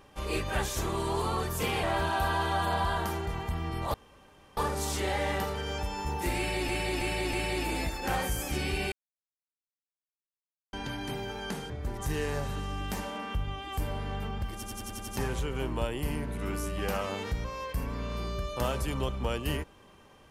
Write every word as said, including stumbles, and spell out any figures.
І прошу Тебя, Отче, Ты их прости. Где, где же вы, мои друзья? Одинок мои.